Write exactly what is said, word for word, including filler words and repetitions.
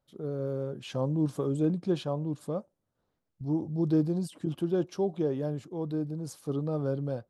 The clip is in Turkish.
e, Şanlıurfa, özellikle Şanlıurfa bu bu dediğiniz kültürde çok ya, yani şu- o dediğiniz fırına verme,